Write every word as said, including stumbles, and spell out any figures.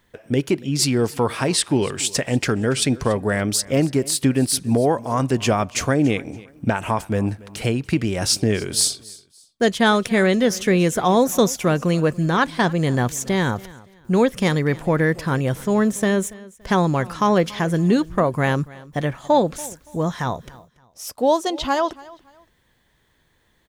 Make it easier for high schoolers to enter nursing programs and get students more on-the-job training. Matt Hoffman, K P B S News. The child care industry is also struggling with not having enough staff. North County reporter Tanya Thorne says Palomar College has a new program that it hopes will help. Schools and child